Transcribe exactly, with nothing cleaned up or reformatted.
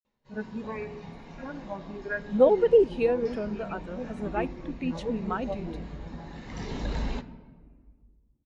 Nobody here, returned the other, has a right to teach me my duty.